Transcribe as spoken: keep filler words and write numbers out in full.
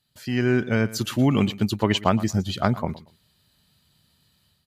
viel äh, zu tun und ich bin super gespannt, wie es natürlich ankommt.